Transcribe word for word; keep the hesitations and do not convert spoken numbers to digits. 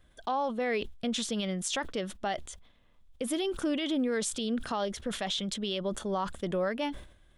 all very interesting and instructive, but is it included in your esteemed colleague's profession to be able to lock the door again?